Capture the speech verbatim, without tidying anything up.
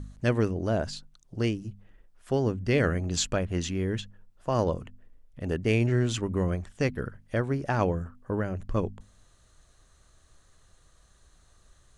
Nevertheless, Lee, full of daring despite his years, followed, and the dangers were growing thicker every hour around Pope.